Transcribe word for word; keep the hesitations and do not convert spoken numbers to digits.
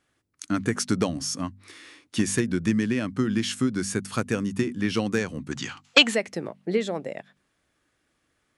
Un texte dense, hein, qui essaye de démêler un peu les cheveux de cette fraternité légendaire, on peut dire. Exactement, légendaire.